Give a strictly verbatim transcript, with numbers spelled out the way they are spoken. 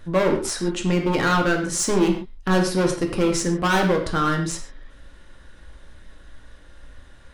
boats which may be out on the sea, as was the case in Bible times.